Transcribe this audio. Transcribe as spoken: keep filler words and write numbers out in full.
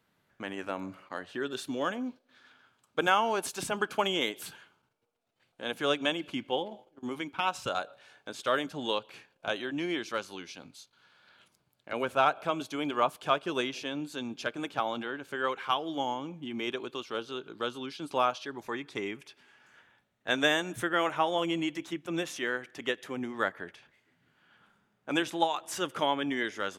Many of them are here this morning. But now it's December twenty-eighth. And if you're like many people, you're moving past that and starting to look at your New Year's resolutions. And with that comes doing the rough calculations and checking the calendar to figure out how long you made it with those resol- resolutions last year before you caved. And then figuring out how long you need to keep them this year to get to a new record. And there's lots of common New Year's resolutions.